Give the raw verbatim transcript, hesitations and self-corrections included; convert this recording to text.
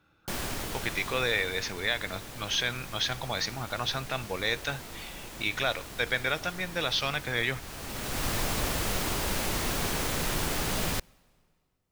un poquitico de, de seguridad, que no, no sean, no sean como decimos acá, no sean tan boletas. Y claro, dependerá también de la zona que ellos